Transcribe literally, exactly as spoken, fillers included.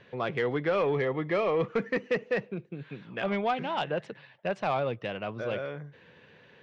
I'm like, here we go, here we go. No. I mean, why not? That's that's how I looked at it. I was uh, like,